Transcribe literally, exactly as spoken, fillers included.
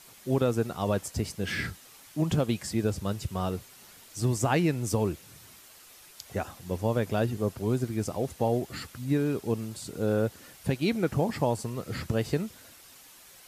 oder sind arbeitstechnisch unterwegs, wie das manchmal so sein soll. Ja, und bevor wir gleich über bröseliges Aufbauspiel und äh, vergebene Torchancen sprechen,